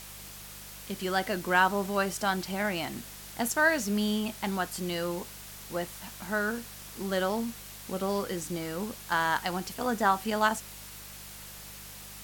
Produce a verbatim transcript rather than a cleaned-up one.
if you like a gravel-voiced Ontarian. As far as me and what's new with her, little, little is new. Uh, I went to Philadelphia last